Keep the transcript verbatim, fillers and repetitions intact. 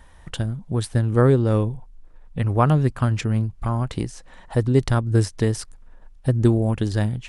was then very low, and one of the conjuring parties had lit up this disc at the water's edge.